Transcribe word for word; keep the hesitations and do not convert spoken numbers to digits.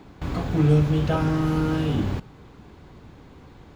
ก็กูเลิกไม่ได้